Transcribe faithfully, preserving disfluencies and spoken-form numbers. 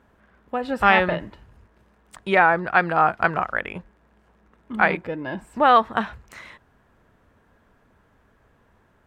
What just I'm, happened? Yeah, I'm I'm not I'm not ready. Oh my I, goodness. Well, uh,